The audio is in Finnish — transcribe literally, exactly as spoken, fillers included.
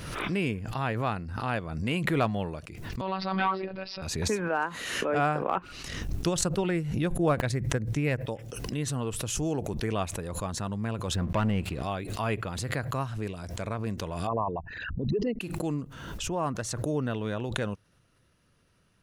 Niin, aivan, aivan. Niin kyllä mullakin. Me ollaan samaa asiaa tässä asiassa. Hyvä, loistavaa. Ää, tuossa tuli joku aika sitten tieto niin sanotusta sulkutilasta, joka on saanut melkoisen paniikin aikaan sekä kahvila- että ravintola-alalla. Mutta jotenkin kun sua on tässä kuunnellut ja lukenut